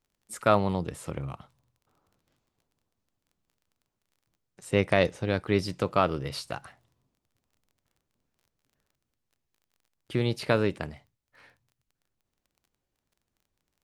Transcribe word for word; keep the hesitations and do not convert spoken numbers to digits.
使うものです、それは。正解、それはクレジットカードでした。急に近づいたね。